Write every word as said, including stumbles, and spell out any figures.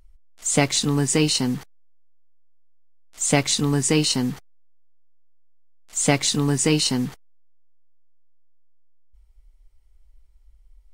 Sectionalization. Sectionalization. Sectionalization.